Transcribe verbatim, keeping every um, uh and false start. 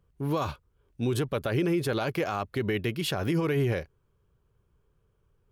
واہ! مجھے پتہ ہی نہیں چلا کہ آپ کے بیٹے کی شادی ہو رہی ہے!